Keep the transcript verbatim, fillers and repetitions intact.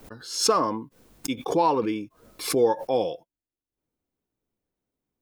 some, equality for all.